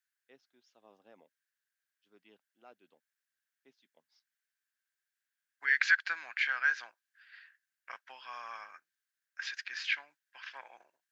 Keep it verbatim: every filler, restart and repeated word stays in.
est-ce que ça va vraiment? Je veux dire, là-dedans. Qu'est-ce que tu penses? Oui, exactement, tu as raison. Par rapport à, à cette question, parfois